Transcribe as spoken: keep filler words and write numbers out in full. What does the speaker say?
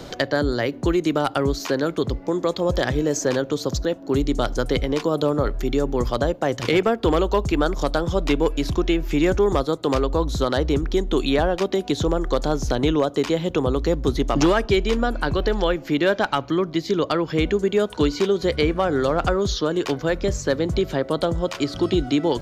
এটা লাইক কৰি দিবা আৰু চেনেলটো পোন প্ৰথমতে আহিলে চেনেলটো সাবস্ক্ৰাইব কৰি দিবা যাতে এনেকুৱা ধৰণৰ ভিডিঅ'বোৰ সদায় পাই থাকা এইবাৰ তোমালোকক কিমান শতাংশ দিব স্কুটি ভিডিঅ'টোৰ মাজত তোমালোকক জনাই দিম কিন্তু ইয়াৰ আগতে কিছুমান কথা জানি লোৱা তেতিয়াহে তোমালোকে বুজি পাবা যোৱা কেইদিনমান আগতে মই ভিডিঅ' এটা আপলোড দিছিলো আৰু সেইটো ভিডিঅ'ত কৈছিলো যে এইবাৰ লৰা আৰু ছোৱালী উভয়কে পঁচল্লিছ শতাংশ স্কুটি দিব